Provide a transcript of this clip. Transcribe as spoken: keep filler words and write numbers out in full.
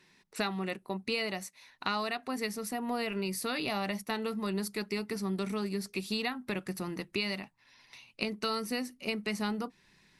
o sea, moler con piedras. Ahora pues eso se modernizó y ahora están los molinos que yo te digo que son dos rodillos que giran, pero que son de piedra. Entonces, empezando